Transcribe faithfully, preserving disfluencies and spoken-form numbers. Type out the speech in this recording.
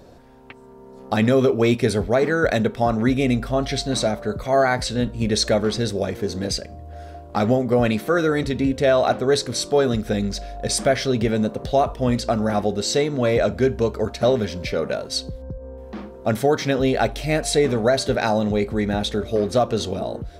I know that Wake is a writer, and upon regaining consciousness after a car accident, he discovers his wife is missing. I won't go any further into detail at the risk of spoiling things, especially given that the plot points unravel the same way a good book or television show does. Unfortunately, I can't say the rest of Alan Wake Remastered holds up as well,